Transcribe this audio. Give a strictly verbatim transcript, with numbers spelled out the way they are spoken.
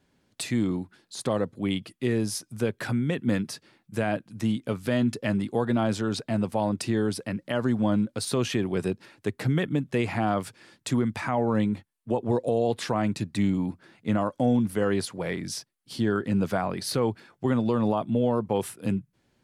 to Startup Week is the commitment that the event and the organizers and the volunteers and everyone associated with it, the commitment they have to empowering what we're all trying to do in our own various ways here in the Valley. So we're going to learn a lot more, both in